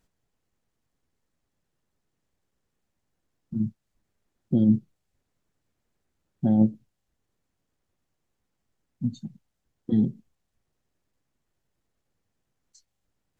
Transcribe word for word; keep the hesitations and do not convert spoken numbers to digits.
हम्म। हम्म। हम्म। अच्छा। हम्म।